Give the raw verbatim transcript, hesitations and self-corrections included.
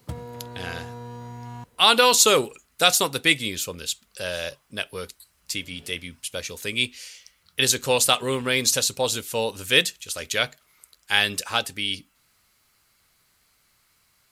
Uh, and also, that's not the big news from this uh, network T V debut special thingy. It is, of course, that Roman Reigns tested positive for the vid, just like Jack, and had to be